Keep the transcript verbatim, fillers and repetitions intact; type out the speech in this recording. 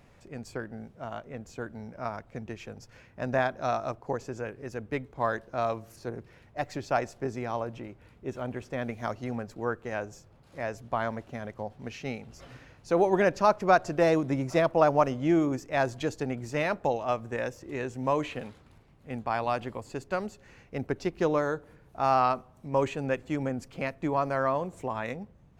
in certain uh, in certain uh, conditions, and that uh, of course is a is a big part of sort of exercise physiology, is understanding how humans work as as biomechanical machines. So what we're going to talk about today, the example I want to use as just an example of this, is motion in biological systems. In particular, uh, motion that humans can't do on their own, flying,